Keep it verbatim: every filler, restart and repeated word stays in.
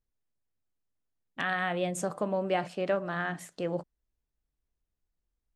Ah, bien, sos como un viajero más que busca.